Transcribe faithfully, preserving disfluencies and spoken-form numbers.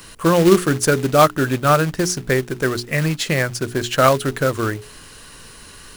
Colonel Luford said the doctor did not anticipate that there was any chance of his child's recovery.